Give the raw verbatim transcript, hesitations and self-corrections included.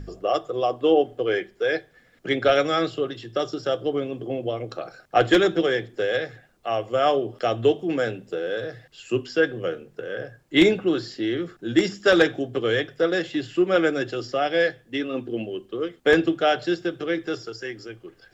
dat la două proiecte prin care noi am solicitat să se aprobe în drumul bancar. Acele proiecte aveau ca documente subsecvente, inclusiv listele cu proiectele și sumele necesare din împrumuturi pentru ca aceste proiecte să se execute.